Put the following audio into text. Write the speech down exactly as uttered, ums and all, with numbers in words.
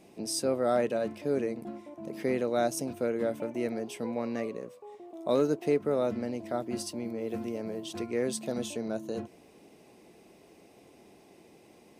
and silver iodide coating that created a lasting photograph of the image from one negative. Although the paper allowed many copies to be made of the image, Daguerre's chemistry method